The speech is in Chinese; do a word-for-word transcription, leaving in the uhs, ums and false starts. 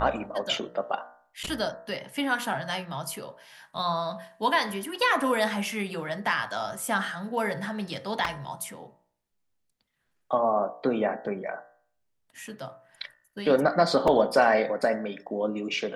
打羽毛球的吧？是的，对，非常少人打羽毛球。嗯，我感觉就亚洲人还是有人打的，像韩国人他们也都打羽毛球。哦，对呀，对呀，是的，所以就那那时候我在我在美国留学的